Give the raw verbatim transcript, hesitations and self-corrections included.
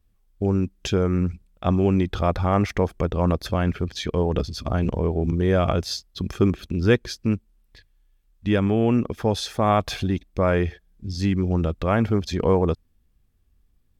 und ähm, Ammoniumnitrat-Harnstoff bei dreihundertzweiundfünfzig Euro, das ist ein Euro mehr als zum fünften sechsten Diamonphosphat liegt bei siebenhundertdreiundfünfzig Euro.